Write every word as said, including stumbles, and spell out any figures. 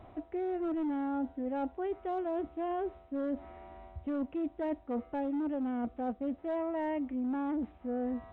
Que Maranata, poeta la chasse, Joe qui t'accompagne Maranata, fait faire la grimace.